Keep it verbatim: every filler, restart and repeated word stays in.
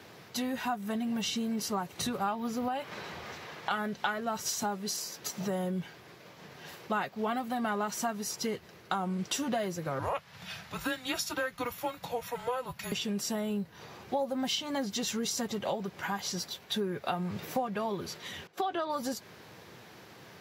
do have vending machines like two hours away, and I last serviced them, like one of them I last serviced it um, two days ago, right? But then yesterday I got a phone call from my location saying, well, the machine has just resetted all the prices to um, four dollars. four dollars is